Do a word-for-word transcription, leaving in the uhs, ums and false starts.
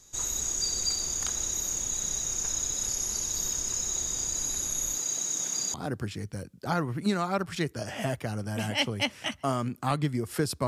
I'd appreciate that. I, you know, I'd appreciate the heck out of that, actually. um, I'll give you a fist bump.